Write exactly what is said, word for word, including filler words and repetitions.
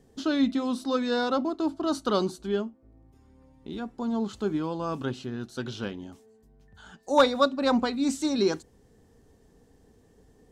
Решаете условия работы в пространстве. Я понял, что Виола обращается к Жене. Ой, вот прям повеселец.